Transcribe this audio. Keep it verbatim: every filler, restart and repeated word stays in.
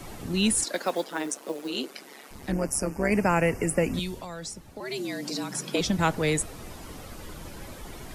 at least a couple times a week. And what's so great about it is that you are supporting your detoxification pathways